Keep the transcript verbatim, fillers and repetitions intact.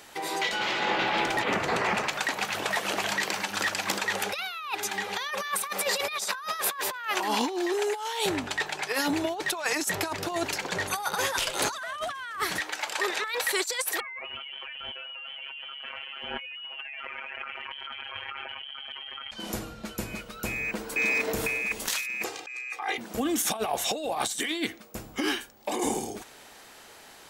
Irgendwas hat sich in der Schraube verfangen. Oh nein! Der Motor ist kaputt. Oh, oh, oh, aua! Und mein Fisch ist weg. Ein Unfall auf hoher See? Oh!